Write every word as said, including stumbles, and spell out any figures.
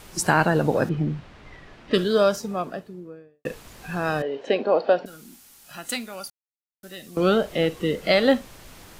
starter, eller hvor er vi henne? Det lyder også som om, at du øh, har tænkt over spørgsmålet, har tænkt over på den måde, at øh, alle